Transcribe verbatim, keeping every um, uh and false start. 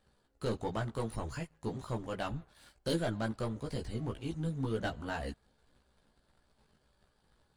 Cửa của ban công phòng khách cũng không có đóng, tới gần ban công có thể thấy một ít nước mưa đọng lại.